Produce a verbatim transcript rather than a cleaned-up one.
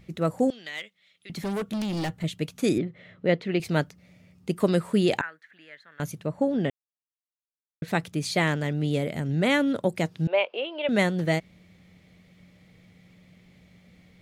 situationer utifrån vårt lilla perspektiv. Och jag tror liksom att det kommer ske allt fler sådana situationer faktiskt tjänar mer än män och att yngre män